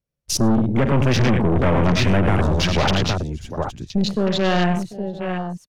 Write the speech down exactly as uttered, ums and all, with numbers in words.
Jaką część rynku udało nam się najbardziej przywłaszczyć? Myślę, że, Myślę, że